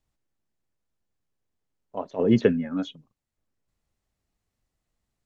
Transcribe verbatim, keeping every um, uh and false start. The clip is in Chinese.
哦，找了一整年了是吗？